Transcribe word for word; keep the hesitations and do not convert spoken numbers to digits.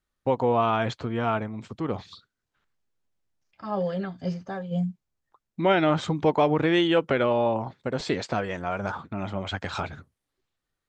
poco a estudiar en un futuro. Ah, bueno, eso está bien. Bueno, es un poco aburridillo, pero, pero sí, está bien, la verdad. No nos vamos a quejar.